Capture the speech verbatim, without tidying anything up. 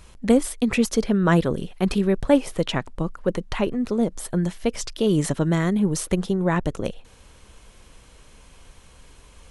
This interested him mightily, and he replaced the checkbook with the tightened lips and the fixed gaze of a man who was thinking rapidly.